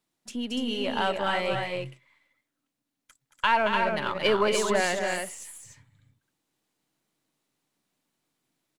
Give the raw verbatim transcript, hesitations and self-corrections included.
T V of like, like I don't I even don't know. know. It was it just. Was just